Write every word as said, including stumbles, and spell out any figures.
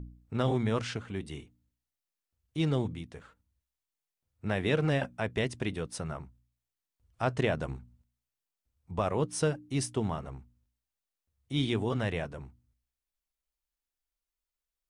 на умерших людей и на убитых. Наверное, опять придется нам отрядом бороться и с туманом, и его нарядом.